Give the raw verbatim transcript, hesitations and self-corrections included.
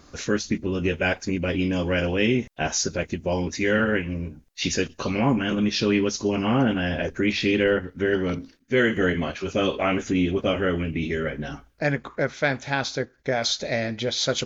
the first people to get back to me by email right away, asked if I could volunteer. And she said, come on, man, let me show you what's going on. And I, I appreciate her very, very, very much. Without, honestly, without her, I wouldn't be here right now. And a, a fantastic guest and just such a